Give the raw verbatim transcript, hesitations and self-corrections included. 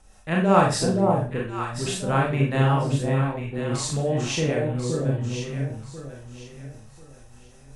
And I, said the Emperor, wish that I may now and then a small share in your own share.